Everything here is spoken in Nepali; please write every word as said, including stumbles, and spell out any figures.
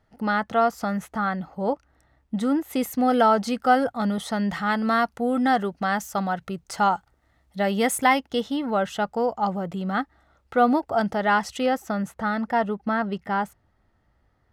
एकमात्र संस्थान हो जुन सिस्मोलजिकल अनुसन्धानमा पूर्ण रूपमा समर्पित छ र यसलाई केही वर्षको अवधिमा प्रमुख अन्तर्राष्ट्रिय संस्थानका रूपमा विकास